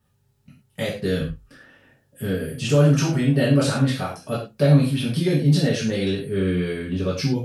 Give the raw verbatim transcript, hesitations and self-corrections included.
at øh, øh, de står ligesom to pinde. Den anden var samlingskraft. Og der kan man, hvis man kigger i den internationale øh, litteratur,